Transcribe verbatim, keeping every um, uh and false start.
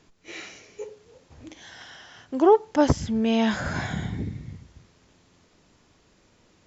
группа смех